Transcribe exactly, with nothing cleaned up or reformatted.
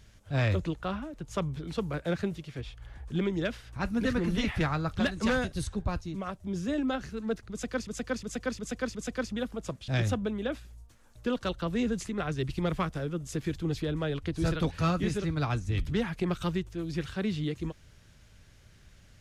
تلقاها تتصب نصب. انا خدمتي كيفاش لما الملف عاد مادام كذبتي على الاقل انت عطيتي سكوباتي مع مازال ما ما تسكرش ما تسكرش ما تسكرش ما تسكرش ما تسكرش ملف ما تصبش تصب الملف تلقى القضيه ضد سليم العزابي كما رفعتها ضد سفير تونس في المانيا لقيته يسرق سليم العزابي تبيعها كما قضيه وزير الخارجيه كما